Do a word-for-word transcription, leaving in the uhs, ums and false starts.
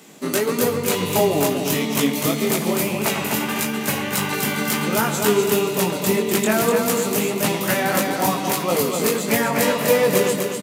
They were looking for the chicken bucket queen. Well, I stood up on tippy toes, and me and that crowd watching close. This gal had feathers.